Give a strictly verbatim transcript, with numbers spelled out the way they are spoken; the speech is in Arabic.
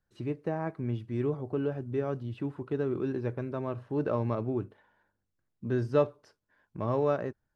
السي في بتاعك مش بيروح، وكل واحد بيقعد يشوفه كده ويقول اذا كان ده مرفوض او مقبول. بالظبط. ما هو